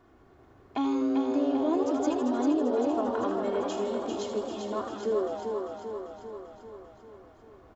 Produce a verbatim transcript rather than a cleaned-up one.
And they want to take money away from our military, which we cannot do.